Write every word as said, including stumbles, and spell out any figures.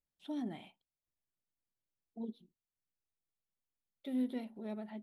算了诶，我对对对，我要把它